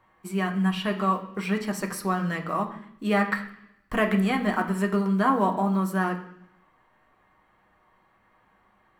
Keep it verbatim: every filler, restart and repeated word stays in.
wizja naszego życia seksualnego, jak pragniemy, aby wyglądało ono za